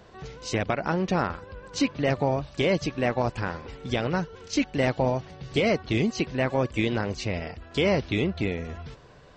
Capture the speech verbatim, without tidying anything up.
写巴昂扎，积那个也积那个糖，样呢积那个也短积那个短能切，也短短。